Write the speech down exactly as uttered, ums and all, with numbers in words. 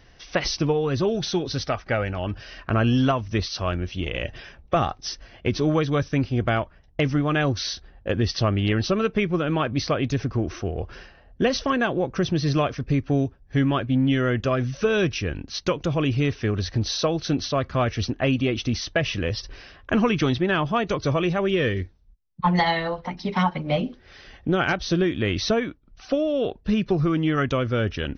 festival. There's all sorts of stuff going on, and I love this time of year. But it's always worth thinking about everyone else at this time of year, and some of the people that it might be slightly difficult for. Let's find out what Christmas is like for people who might be neurodivergent. Doctor Holly Herefield is a consultant psychiatrist and A D H D specialist, and Holly joins me now. Hi, Doctor Holly, how are you? Hello, thank you for having me. No, absolutely. So, for people who are neurodivergent,